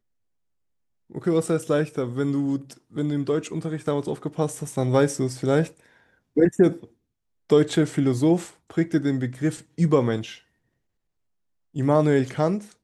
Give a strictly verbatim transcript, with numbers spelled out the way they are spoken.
Okay, was heißt leichter? Wenn du, wenn du im Deutschunterricht damals aufgepasst hast, dann weißt du es vielleicht. Welcher deutsche Philosoph prägte den Begriff Übermensch? Immanuel Kant,